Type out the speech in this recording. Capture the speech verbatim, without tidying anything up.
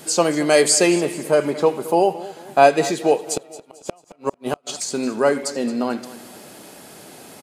Some of you may have seen, if you've heard me talk before, uh, this is what uh, myself and Rodney Hutchinson wrote in nineteen